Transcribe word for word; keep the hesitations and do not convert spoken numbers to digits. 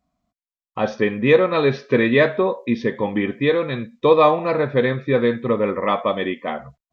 Ascendieron al estrellato y se convirtieron en toda una referencia dentro del rap americano.